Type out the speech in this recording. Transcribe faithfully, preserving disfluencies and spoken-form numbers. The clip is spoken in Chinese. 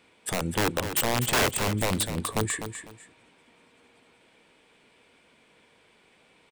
反对把宗教兼变成科学。